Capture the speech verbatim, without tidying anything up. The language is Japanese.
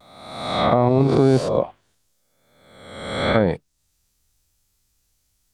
あ、本当ですか。はい。